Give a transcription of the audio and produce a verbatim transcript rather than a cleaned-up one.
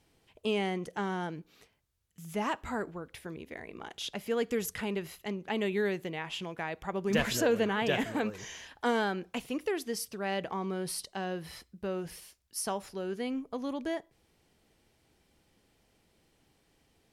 And um, that part worked for me very much. I feel like there's kind of, and I know you're the national guy, probably definitely, more so than I definitely. am. Um, I think there's this thread almost of both self-loathing a little bit.